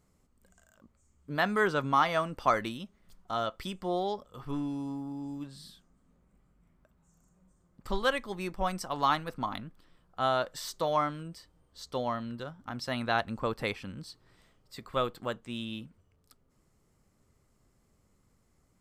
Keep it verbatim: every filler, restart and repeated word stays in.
members of my own party, uh, people whose political viewpoints align with mine, uh, stormed, stormed, I'm saying that in quotations, to quote what the